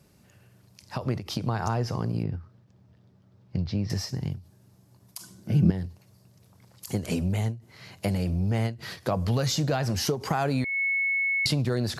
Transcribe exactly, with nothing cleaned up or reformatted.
Help me to keep my eyes on you. In Jesus' name, amen. And amen and amen. God bless you guys. I'm so proud of you during this